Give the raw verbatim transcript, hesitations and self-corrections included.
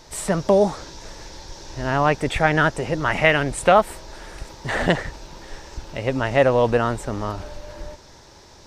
simple, and I like to try not to hit my head on stuff. I hit my head a little bit on some uh,